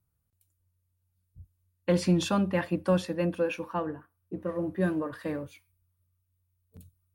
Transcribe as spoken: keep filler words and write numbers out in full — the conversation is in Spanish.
el sinsonte agitóse dentro de su jaula, y prorrumpió en gorjeos.